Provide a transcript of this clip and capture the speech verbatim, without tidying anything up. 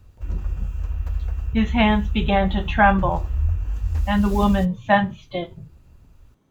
His hands began to tremble, and the woman sensed it.